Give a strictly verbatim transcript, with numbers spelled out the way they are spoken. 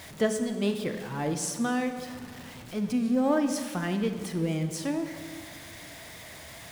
Doesn't it make your eyes smart? And do you always find it to answer?